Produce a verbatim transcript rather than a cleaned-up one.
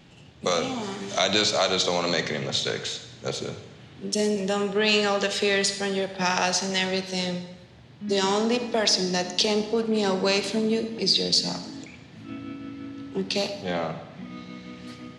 But yeah. I just I just don't want to make any mistakes. That's it. Then don't bring all the fears from your past and everything. The only person that can put me away from you is yourself. Okay? Yeah.